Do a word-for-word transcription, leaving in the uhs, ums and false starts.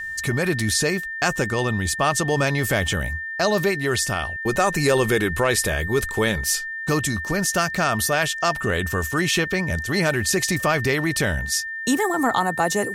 committed to safe, ethical, and responsible manufacturing. Elevate your style without the elevated price tag with Quince. Go to quince.com slash upgrade for free shipping and three sixty-five day returns. Even when we're on a budget,